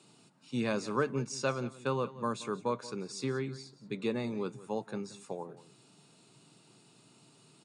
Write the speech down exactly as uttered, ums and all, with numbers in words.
He has written seven Philip Mercer books in the series, beginning with Vulcan's Ford.